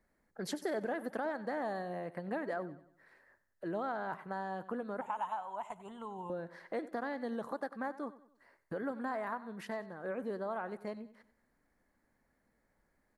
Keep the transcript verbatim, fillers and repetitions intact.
انا شفت برايفت رايان ده، كان جامد قوي. اللي هو احنا كل ما يروح على حق واحد يقول له انت راين اللي اخواتك ماتوا، يقول لهم لا يا عم مش انا، يقعدوا يدوروا عليه تاني.